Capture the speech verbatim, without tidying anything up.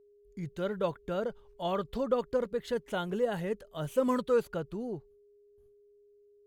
इतर doctor ortho डॉक्टरपेक्षा चांगले आहेत असं म्हणतोयस का तू?